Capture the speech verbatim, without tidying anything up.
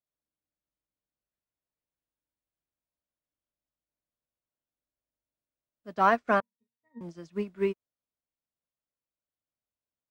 The diaphragm descends as we breathe.